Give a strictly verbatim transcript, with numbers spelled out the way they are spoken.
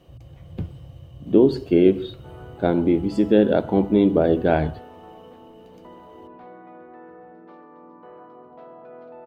Those caves can be visited accompanied by a guide.